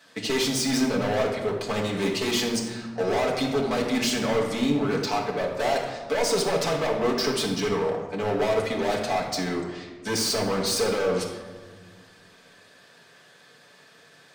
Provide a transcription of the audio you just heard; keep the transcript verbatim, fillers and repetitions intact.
Vacation season, and a lot of people are planning vacations. A lot of people might be interested in RVing. We're going to talk about that. But also just want to talk about road trips in general. I know a lot of people I've talked to this summer, instead of